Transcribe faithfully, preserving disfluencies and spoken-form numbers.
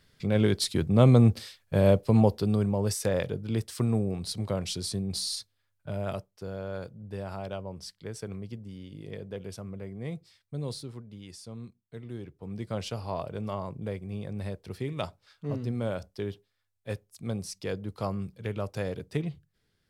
eller utskuddene, men eh, på en måte normalisere det litt for noen som kanskje syns eh, at eh, det her er vanskelig, selv om ikke de deler samme legning, men også for de som lurer på om de kanskje har en annen legning enn heterofil, da. Mm. At de møter et menneske du kan relatere til,